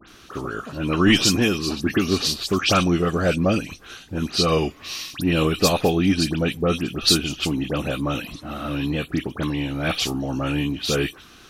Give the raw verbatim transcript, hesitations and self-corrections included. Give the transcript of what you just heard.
career. And the reason is, is because this is the first time we've ever had money. And so, you know, it's awful easy to make budget decisions when you don't have money. Uh, and you have people coming in and ask for more money, and you say,